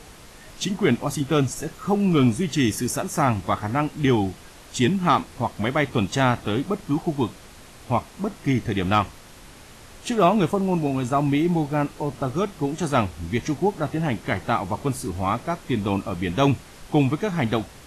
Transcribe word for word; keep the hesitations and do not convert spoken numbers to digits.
Chính quyền Washington sẽ không ngừng duy trì sự sẵn sàng và khả năng điều chiến hạm hoặc máy bay tuần tra tới bất cứ khu vực hoặc bất kỳ thời điểm nào. Trước đó, người phát ngôn Bộ Ngoại giao Mỹ Morgan Ortagus cũng cho rằng việc Trung Quốc đang tiến hành cải tạo và quân sự hóa các tiền đồn ở Biển Đông cùng với các hành động